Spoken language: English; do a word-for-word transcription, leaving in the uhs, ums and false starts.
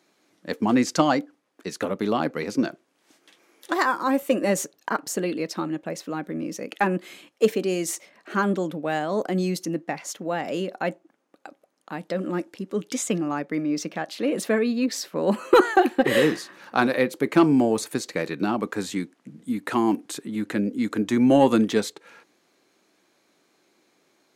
If money's tight, it's got to be library, hasn't it? I think there's absolutely a time and a place for library music. And if it is handled well and used in the best way, I I don't like people dissing library music, actually. It's very useful. It is. And it's become more sophisticated now because you you can't you can you can do more than just